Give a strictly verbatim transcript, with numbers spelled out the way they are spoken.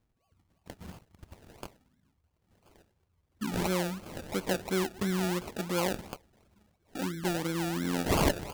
Джой, кто такой Ньют Гаус? Дурень.